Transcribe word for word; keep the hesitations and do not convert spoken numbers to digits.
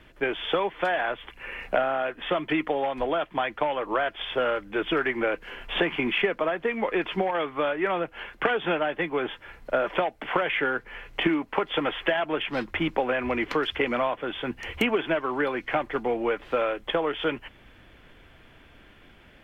this so fast. Uh, some people on the left might call it rats uh, deserting the sinking ship, but I think it's more of, uh, you know, the president, I think, was uh, felt pressure to put some establishment people in when he first came in office, and he was never really comfortable with uh, Tillerson.